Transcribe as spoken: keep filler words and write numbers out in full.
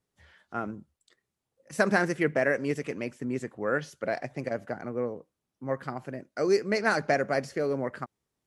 Um, sometimes if you're better at music, it makes the music worse, but I, I think I've gotten a little more confident. Oh, maybe not like better, but I just feel a little more confident